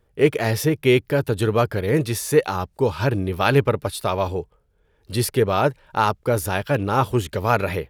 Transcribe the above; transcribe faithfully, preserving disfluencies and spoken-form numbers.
ایک ایسے کیک کا تجربہ کریں جس سے آپ کو ہر نوالے پر پچھتاوا ہو، جس کے بعد آپ کا ذائقہ ناخوشگوار رہے۔